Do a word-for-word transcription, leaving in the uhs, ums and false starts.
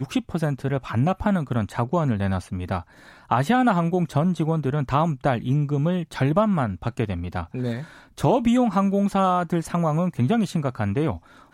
육십 퍼센트를 반납하는 그런 자구안을 내놨습니다. 아시아나항공 전 직원들은 다음 달 임금을 절반만 받게 됩니다. 네. 저비용 항공사들 상황은 굉장히 심각한데요.